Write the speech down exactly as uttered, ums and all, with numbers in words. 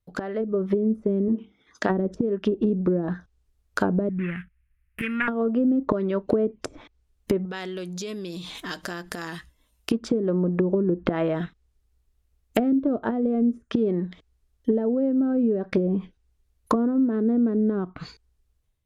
Calebo Vincent kacel ki Ibra Kabadia kimakogi me konyo kwed pi balo jami akaka ki celo muduku lutaya. Ento Alian Skin lawe ma oyweki kono manne manok